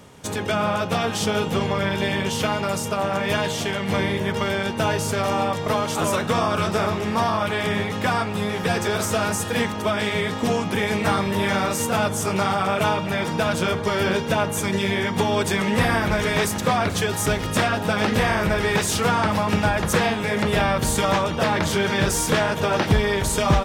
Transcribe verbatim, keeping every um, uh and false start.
Тебя дальше думай лишь о настоящем и не пытайся о прошлом. А за городом море, камни, ветер состриг твои кудри. Нам не остаться на равных, даже пытаться не будем. Ненависть корчится где-то, ненависть шрамом нательным. Я все так же без света, ты все